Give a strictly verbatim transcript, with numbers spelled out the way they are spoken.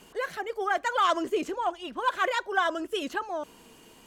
แล้วคราวนี้กูเลยต้องรอมึงสี่ชั่วโมงอีกเพราะว่าคราวที่แล้วกูรอมึงสี่ชั่วโมง